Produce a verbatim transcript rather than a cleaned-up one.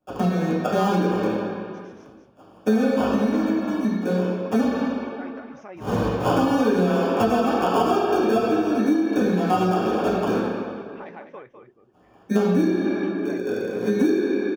はいはい、そうです、そうです。